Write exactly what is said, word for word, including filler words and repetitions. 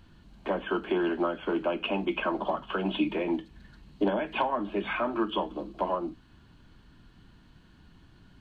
go through a period of no food, they can become quite frenzied. And, you know, at times there's hundreds of them behind